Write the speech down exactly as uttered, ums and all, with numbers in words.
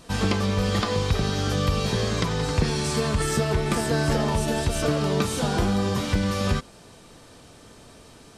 Subtle sound, subtle sound.